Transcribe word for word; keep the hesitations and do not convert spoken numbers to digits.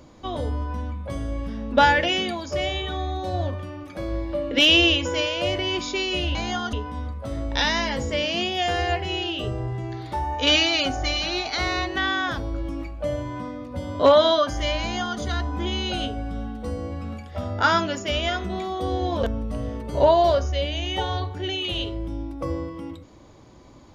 बड़े उसे ऊंट, री से ऋषि, ऐसे एड़ी, ए से ऐनक, ओ से औषधि, अंग से अंगूर, ओ से